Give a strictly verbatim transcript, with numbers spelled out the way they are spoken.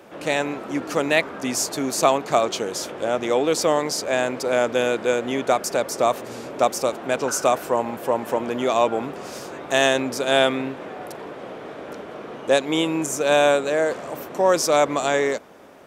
Can you connect these two sound cultures, uh, the older songs and uh, the, the new dubstep stuff, dubstep metal stuff from, from, from the new album? And um, that means uh, there, of course, um, I